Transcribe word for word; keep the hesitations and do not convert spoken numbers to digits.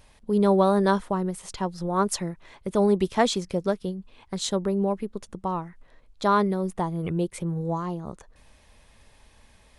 We know well enough why Missus Tubbs wants her. It's only because she's good-looking, and she'll bring more people to the bar. John knows that, and it makes him wild.